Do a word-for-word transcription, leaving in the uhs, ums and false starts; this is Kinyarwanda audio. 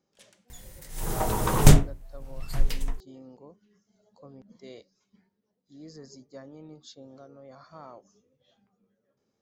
gatabo hari ingingo Komite yize zijyanye n inshingano yahawe